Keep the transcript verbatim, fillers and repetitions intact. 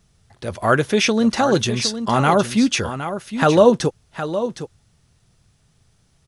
of artificial intelligence on our future. Hello to hello to